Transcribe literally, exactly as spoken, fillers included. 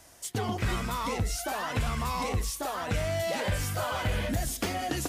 Stupid. Come on, get it started, come on, get it started, get it started. Let's get it